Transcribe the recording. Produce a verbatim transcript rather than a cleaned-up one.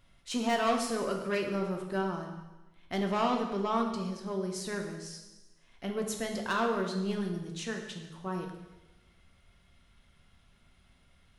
She had also a great love of God and of all that belonged to his holy service, and would spend hours kneeling in the church in quiet.